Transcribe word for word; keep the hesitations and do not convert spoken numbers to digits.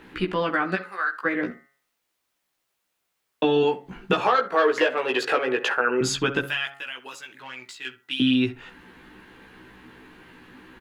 people around them who are greater. So the hard part was definitely just coming to terms with the fact that I wasn't going to be